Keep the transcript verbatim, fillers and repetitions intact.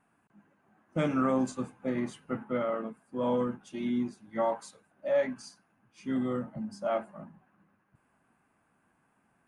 Thin rolls of paste prepared of flour, cheese, yolks of eggs, sugar, and saffron.